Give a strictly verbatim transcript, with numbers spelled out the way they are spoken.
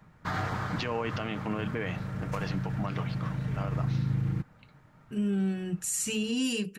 Yo voy también con lo del bebé, me parece un poco más lógico, la verdad. Mm, sí,